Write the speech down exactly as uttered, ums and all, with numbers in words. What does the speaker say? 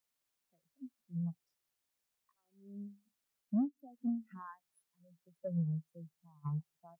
So thank you very much. Um, my second has an interesting one so far, but